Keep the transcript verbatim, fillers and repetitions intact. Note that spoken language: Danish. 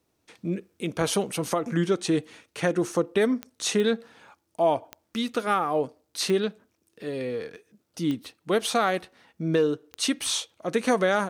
en person, som folk lytter til, kan du få dem til at bidrage til øh, dit website med tips, og det kan jo være